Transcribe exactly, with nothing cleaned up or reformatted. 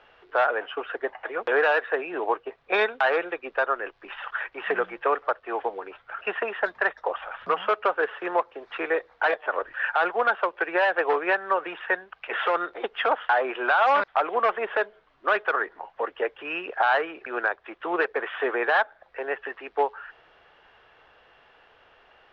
del subsecretario deberá haber seguido, porque él a él le quitaron el piso y se lo quitó el Partido Comunista. Aquí se dicen tres cosas. Nosotros decimos que en Chile hay terrorismo. Algunas autoridades de gobierno dicen que son hechos aislados. Algunos dicen no hay terrorismo, porque aquí hay una actitud de perseverar en este tipo